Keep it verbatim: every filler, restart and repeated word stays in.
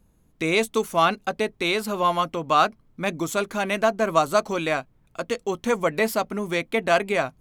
ਤੇਜ਼ ਤੂਫਾਨ ਅਤੇ ਤੇਜ਼ ਹਵਾਵਾਂ ਤੋਂ ਬਾਅਦ, ਮੈਂ ਗੁਸਲਖ਼ਾਨੇ ਦਾ ਦਰਵਾਜ਼ਾ ਖੋਲ੍ਹਿਆ ਅਤੇ ਉੱਥੇ ਵੱਡੇ ਸੱਪ ਨੂੰ ਵੇਖ ਕੇ ਡਰ ਗਿਆ।